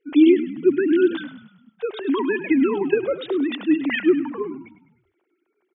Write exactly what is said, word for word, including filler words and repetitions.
Gehen bemängelt, dass im Moment genau der Watson nicht richtig schwimmen konnte.